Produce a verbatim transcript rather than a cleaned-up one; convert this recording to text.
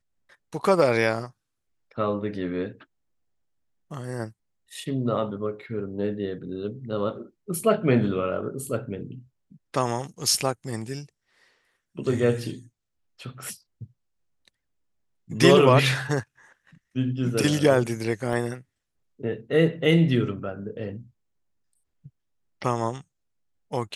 Bu kadar ya. kaldı gibi. Aynen. Şimdi abi bakıyorum ne diyebilirim. Ne var? Islak mendil var abi. Islak mendil. Tamam. Islak mendil. Bu da gerçi Ee, çok dil zor var. bir bir güzel Dil abi. geldi direkt aynen. E, En, en diyorum ben de en. Tamam. Okey.